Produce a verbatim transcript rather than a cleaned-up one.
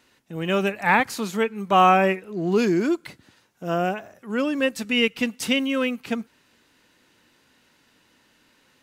And we know that Acts was written by Luke, uh, really meant to be a continuing com-